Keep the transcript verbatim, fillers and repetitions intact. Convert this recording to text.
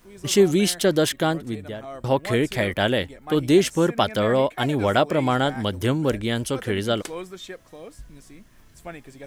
एकुणशे वीसच्या दशकांत विद्यार्थी हो खेळ खेळटाले, तो देशभर पातळ्ळो आनी व्हडा प्रमाणांत मध्यमवर्गीयांचो खेळ जालो.